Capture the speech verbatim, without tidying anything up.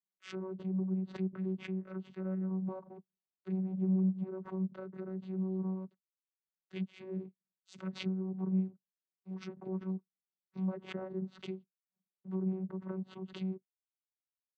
Желатиновые плечи растираем маку. При виде мундира фантагородиновый рот. Печей, спросил Бурмин. Уже понял. Мачалинский. Бурмин по-французски.